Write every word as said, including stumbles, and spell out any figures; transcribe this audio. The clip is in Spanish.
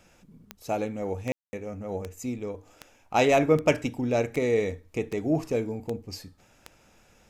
salen nuevos géneros, nuevos estilos. ¿Hay algo en particular que, que te guste, algún compositor?